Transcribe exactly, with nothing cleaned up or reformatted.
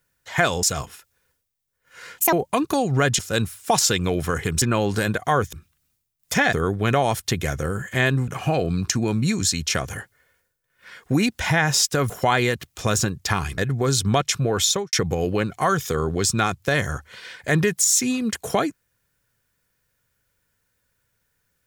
hell self. So Uncle Reg and fussing over him, Reginald and Arthur. Tether went off together and home to amuse each other. We passed a quiet, pleasant time. Ed was much more sociable when Arthur was not there, and it seemed quite